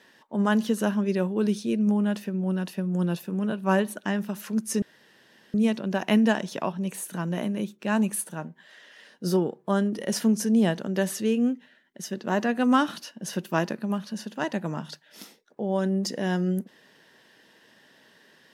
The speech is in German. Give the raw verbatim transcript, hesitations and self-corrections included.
Und manche Sachen wiederhole ich jeden Monat für Monat für Monat für Monat, weil es einfach funktioniert und da ändere ich auch nichts dran, da ändere ich gar nichts dran. So, und es funktioniert und deswegen, es wird weitergemacht, es wird weitergemacht, es wird weitergemacht. Und ähm,